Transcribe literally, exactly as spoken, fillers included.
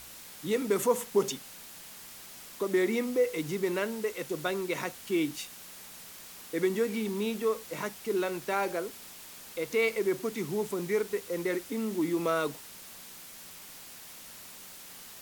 yimɓe fof poti ko ɓe rimɓe e jibinande e to bange hakkeji eɓe jogii miijo e hakkillantagal e te eɓe poti huufondirde e nder ɓingu yumaagu